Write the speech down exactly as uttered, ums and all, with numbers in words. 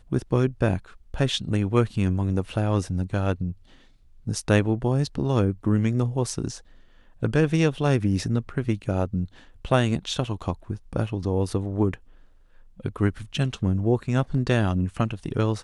with bowed back, patiently working among the flowers in the garden. The stable boys below grooming the horses. A bevy of ladies in the privy garden playing at shuttlecock with battledores of wood. A group of gentlemen walking up and down in front of the Earl's